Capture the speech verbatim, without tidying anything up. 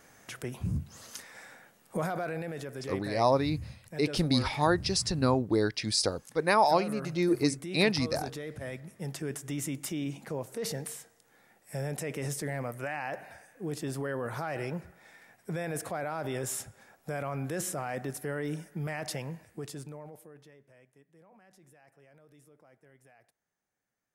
Well, how about an image of the JPEG? A reality, it can be work. hard just to know where to start. But now all However, you need to do is Angie that. The JPEG into its D C T coefficients, and then take a histogram of that, which is where we're hiding, then it's quite obvious that on this side it's very matching, which is normal for a JPEG. They, they don't match exactly. I know these look like they're exact.